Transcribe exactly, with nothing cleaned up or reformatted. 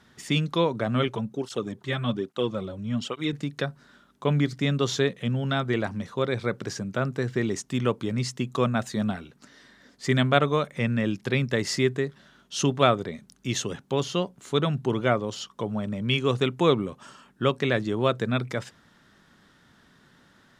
cinco. Ganó el concurso de piano de toda la Unión Soviética, convirtiéndose en una de las mejores representantes del estilo pianístico nacional. Sin embargo, en el treinta y siete, su padre y su esposo fueron purgados como enemigos del pueblo, lo que la llevó a tener que hacer